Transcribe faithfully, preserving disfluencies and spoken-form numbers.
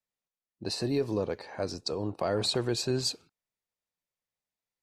The City of Leduc has its own fire services.